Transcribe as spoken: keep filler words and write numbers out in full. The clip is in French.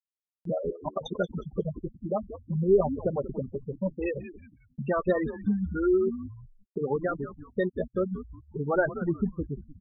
Enfin, je ne sais pas si je peux dans ce style-là, mais en tout cas, moi, cette interprétation, c'est garder à l'esprit de le regard de telle personne, et voilà, si l'équipe peut aussi.